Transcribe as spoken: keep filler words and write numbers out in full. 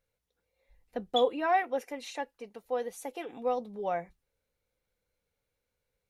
The boatyard was constructed before the Second World War.